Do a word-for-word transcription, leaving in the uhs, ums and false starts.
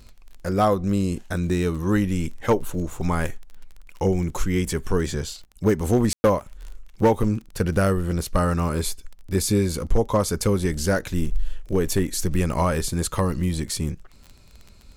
allowed me, and they are really helpful for my own creative process. Wait, before we start, welcome to the Diary of an Aspiring Artist. This is a podcast that tells you exactly what it takes to be an artist in this current music scene.